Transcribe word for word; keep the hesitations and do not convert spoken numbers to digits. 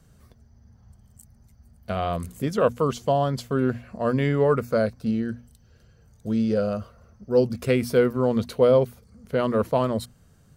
Um, these are our first fawns for our new artifact year. We uh, rolled the case over on the twelfth, found our final